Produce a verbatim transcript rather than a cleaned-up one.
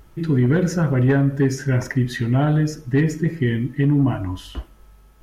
Se han descrito diversas variantes transcripcionales de este gen en humanos.